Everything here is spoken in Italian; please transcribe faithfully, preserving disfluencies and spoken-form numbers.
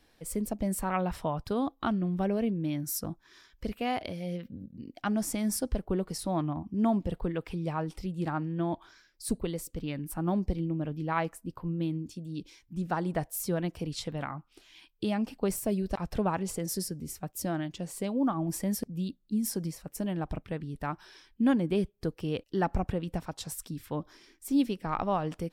senza pensare alla foto, hanno un valore immenso, perché eh, hanno senso per quello che sono, non per quello che gli altri diranno su quell'esperienza, non per il numero di likes, di commenti, di, di validazione che riceverà. E anche questo aiuta a trovare il senso di soddisfazione, cioè se uno ha un senso di insoddisfazione nella propria vita, non è detto che la propria vita faccia schifo, significa a volte